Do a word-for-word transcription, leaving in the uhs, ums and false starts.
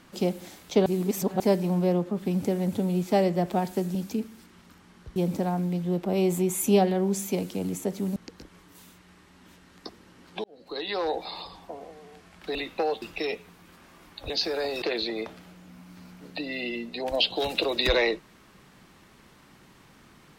che c'è la possibilità di un vero e proprio intervento militare da parte di, di entrambi i due paesi, sia la Russia che gli Stati Uniti? Dunque, io per l'ipotesi che penserei tesi di, di uno scontro diretto